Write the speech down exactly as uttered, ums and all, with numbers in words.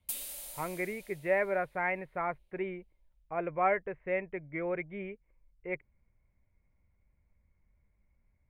हंगरीक जैव रसायनशास्त्री Albert Saint ग्योर्गी